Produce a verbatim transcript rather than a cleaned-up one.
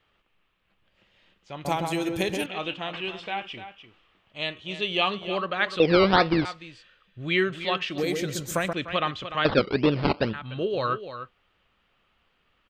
Sometimes you're the pigeon, other times you're the statue. And he's a young quarterback, so he'll have these weird fluctuations. And frankly, put I'm surprised that it didn't happen more